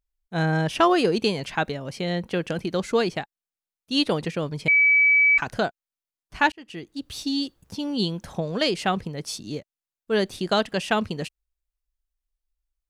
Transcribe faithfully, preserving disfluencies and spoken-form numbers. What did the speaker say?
呃，稍微有一点点差别，我先就整体都说一下。第一种就是我们前卡特，它是指一批经营同类商品的企业，为了提高这个商品的